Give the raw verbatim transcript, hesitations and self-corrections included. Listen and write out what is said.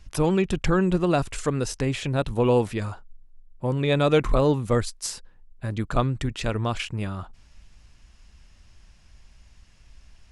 It's only to turn to the left from the station at Volovya. Only another twelve versts, and you come to Chermashnya.